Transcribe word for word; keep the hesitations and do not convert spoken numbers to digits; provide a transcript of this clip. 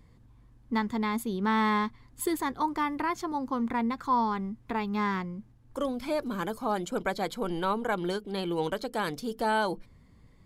นันทนาสีมาสื่อสารองค์การราชมงคลพระนครรายงานกรุงเทพมหานครชวนประชาชนน้อมรำลึกในหลวงรัชกาลที่เก้า